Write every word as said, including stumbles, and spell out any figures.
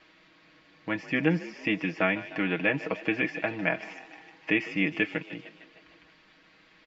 When students see design through the lens of physics and maths, they see it differently.